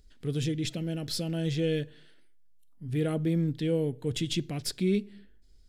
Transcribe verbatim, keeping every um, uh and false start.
Protože když tam je napsané, že vyrábím tyjo, kočičí packy